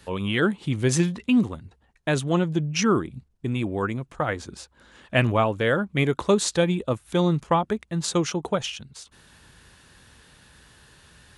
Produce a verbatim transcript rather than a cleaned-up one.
The following year, he visited England as one of the jury in the awarding of prizes, and while there made a close study of philanthropic and social questions.